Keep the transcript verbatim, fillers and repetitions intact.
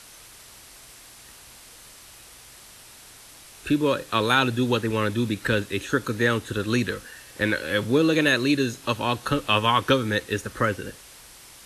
People are allowed to do what they want to do because it trickles down to the leader. And if we're looking at leaders of our of our government, is the president.